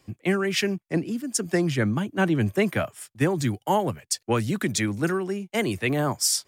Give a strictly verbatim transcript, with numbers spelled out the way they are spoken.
aeration, and even some things you might not even think of. They'll do all of it, while you can do literally anything else.